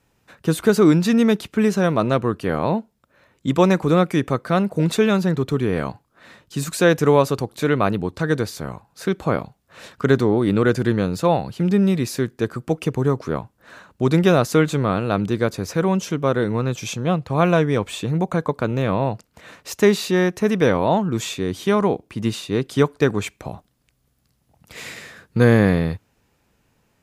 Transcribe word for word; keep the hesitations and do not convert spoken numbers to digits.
계속해서 은지님의 키플리 사연 만나볼게요. 이번에 고등학교 입학한 공칠 년생 도토리예요. 기숙사에 들어와서 덕질을 많이 못하게 됐어요. 슬퍼요. 그래도 이 노래 들으면서 힘든 일 있을 때 극복해보려고요. 모든 게 낯설지만 람디가 제 새로운 출발을 응원해주시면 더할 나위 없이 행복할 것 같네요. 스테이시의 테디베어, 루시의 히어로, 비디씨의 기억되고 싶어. 네,